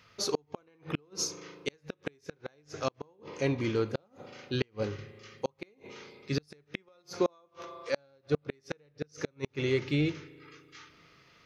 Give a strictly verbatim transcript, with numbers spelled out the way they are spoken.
open and close as the pressure rise above and below the level. Okay, कि जो safety valves को आप जो प्रेशर एडजस्ट करने के लिए कि